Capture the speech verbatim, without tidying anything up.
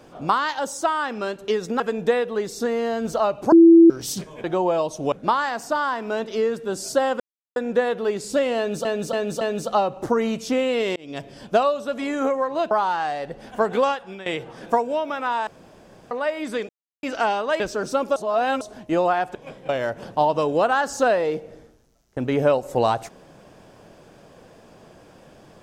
My assignment is not even deadly sins of preachers to go elsewhere. My assignment is the seven deadly sins and sins of preaching. Those of you who are looking for pride, for gluttony, for womanizer, for laziness, uh, laziness or something else, you'll have to bear. Although what I say can be helpful, I try.